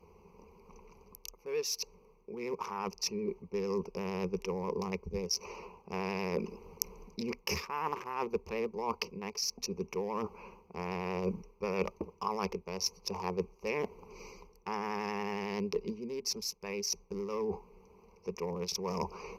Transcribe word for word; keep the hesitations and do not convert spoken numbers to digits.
First, we have to build uh, the door like this. Um, you can have the play block next to the door, uh, but I like it best to have it there. And you need some space below the door as well.